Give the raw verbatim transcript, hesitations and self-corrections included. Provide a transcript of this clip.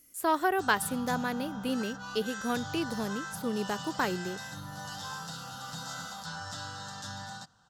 ସହର ବାସିନ୍ଦାମାନେ ଦିନେ ଏହି ଘଂଟି ଧ୍ୱନି ଶୁଣିବାକୁ ପାଇଲେ ।